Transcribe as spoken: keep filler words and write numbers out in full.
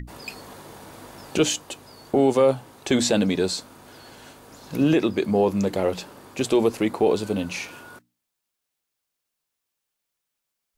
Just over two centimetres. A little bit more than the garret. Just over three quarters of an inch.